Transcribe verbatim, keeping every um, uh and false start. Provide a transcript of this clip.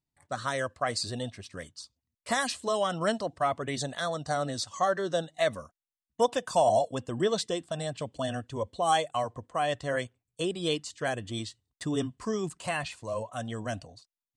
the higher prices and interest rates. Cash flow on rental properties in Allentown is harder than ever. Book a call with the Real Estate Financial Planner to apply our proprietary eighty-eight strategies to improve cash flow on your rentals.